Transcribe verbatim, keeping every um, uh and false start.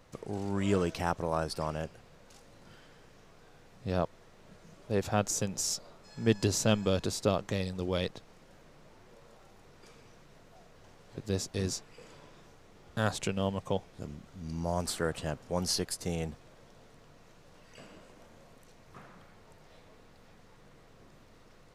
really capitalized on it. Yep. They've had since mid-December to start gaining the weight. But this is astronomical. A monster attempt, one sixteen.